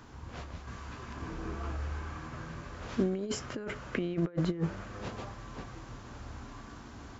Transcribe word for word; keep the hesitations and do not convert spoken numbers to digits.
мистер пибоди